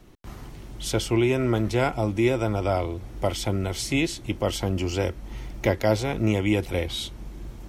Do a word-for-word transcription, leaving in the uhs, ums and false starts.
Se solien menjar el dia de Nadal, per Sant Narcís i per Sant Josep, que a casa n'hi havia tres.